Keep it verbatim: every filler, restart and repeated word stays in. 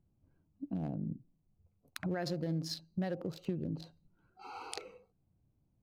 um, residents, medical students.